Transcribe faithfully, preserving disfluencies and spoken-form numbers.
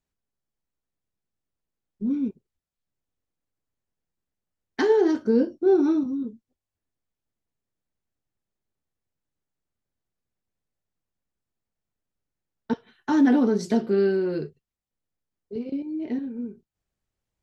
うん。ああ、なくうんうんうん。ああ、なるほど、自宅。ええうんうん。